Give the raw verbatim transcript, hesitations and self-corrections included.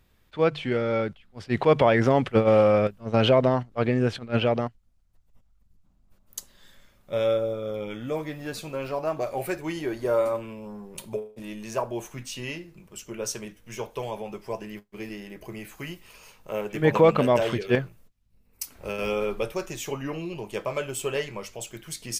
Toi, tu, euh, tu conseilles quoi, par exemple, euh, dans un jardin, l'organisation d'un jardin? Euh, l'organisation d'un jardin, bah, en fait, oui, il y a hum, bon, les, les arbres fruitiers, parce que là, ça met plusieurs temps avant de pouvoir délivrer les, les premiers fruits, euh, Tu mets quoi dépendamment de la comme arbre taille. fruitier? Euh, bah, toi, tu es sur Lyon, donc il y a pas mal de soleil. Moi, je pense que tout ce qui est